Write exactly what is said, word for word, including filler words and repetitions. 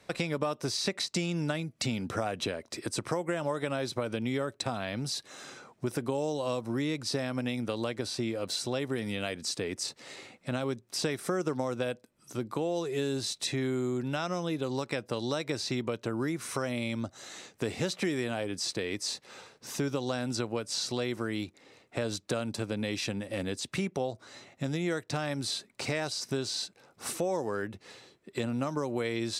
Talking about the sixteen nineteen Project. It's a program organized by the New York Times with the goal of re-examining the legacy of slavery in the United States. And I would say furthermore that the goal is to not only to look at the legacy, but to reframe the history of the United States through the lens of what slavery has done to the nation and its people. And the New York Times casts this forward in a number of ways